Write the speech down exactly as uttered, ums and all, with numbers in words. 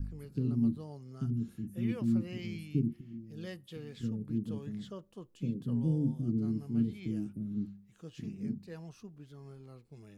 della Madonna, e io farei leggere subito il sottotitolo ad Anna Maria, e così entriamo subito nell'argomento.